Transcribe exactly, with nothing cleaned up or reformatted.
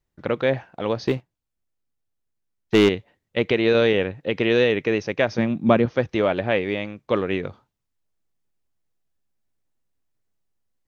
Creo que es algo así. Sí, he querido ir, he querido ir, que dice que hacen varios festivales ahí bien coloridos.